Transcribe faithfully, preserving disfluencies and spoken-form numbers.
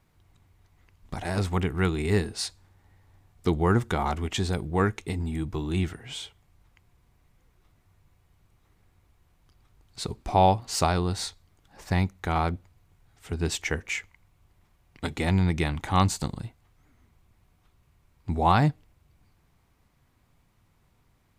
but as what it really is, the Word of God which is at work in you believers. So Paul, Silas, thank God for this church, again and again, constantly. Why?